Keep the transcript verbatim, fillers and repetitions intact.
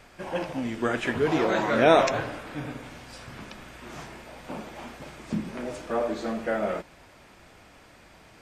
Oh, you brought your goodie over. Yeah. That's probably some kind of